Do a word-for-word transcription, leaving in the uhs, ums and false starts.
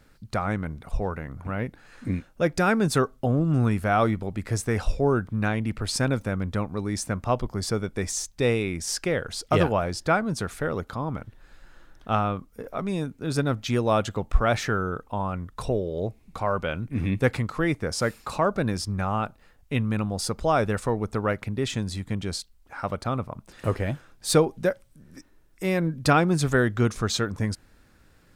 diamond hoarding, right? Mm. Like diamonds are only valuable because they hoard ninety percent of them and don't release them publicly so that they stay scarce. Yeah. Otherwise, diamonds are fairly common. Uh, I mean, there's enough geological pressure on coal, carbon, mm-hmm. that can create this. Like carbon is not in minimal supply. Therefore, with the right conditions, you can just have a ton of them. Okay. So there, and diamonds are very good for certain things.